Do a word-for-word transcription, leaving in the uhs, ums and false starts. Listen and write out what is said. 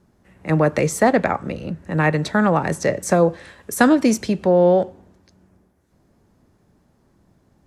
and what they said about me, and I'd internalized it. So some of these people